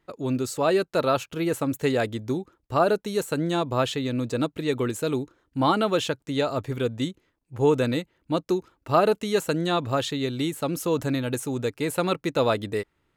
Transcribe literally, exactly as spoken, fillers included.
ಒಂದು ಸ್ವಾಯತ್ತ ರಾಷ್ಟ್ರೀಯ ಸಂಸ್ಥೆಯಾಗಿದ್ದು, ಭಾರತೀಯ ಸಂಜ್ಞಾ ಭಾಷೆಯನ್ನು ಜನಪ್ರಿಯಗೊಳಿಸಲು ಮಾನವಶಕ್ತಿಯ ಅಭಿವೃದ್ಧಿ, ಬೋಧನೆ ಮತ್ತು ಭಾರತೀಯ ಸಂಜ್ಞಾ ಭಾಷೆಯಲ್ಲಿ ಸಂಶೋಧನೆ ನಡೆಸುವುದಕ್ಕೆ ಸಮರ್ಪಿತವಾಗಿದೆ.